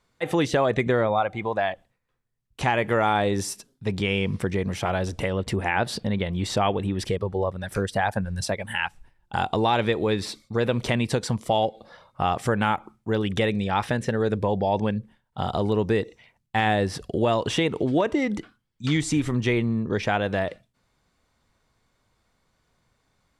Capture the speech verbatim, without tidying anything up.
Rightfully so. I think there are a lot of people that categorized the game for Jaden Rashada as a tale of two halves. And again, you saw what he was capable of in that first half and then the second half. Uh, a lot of it was rhythm. Kenny took some fault uh, for not really getting the offense in a rhythm. Beau Baldwin uh, a little bit as well. Shane, what did you see from Jaden Rashada that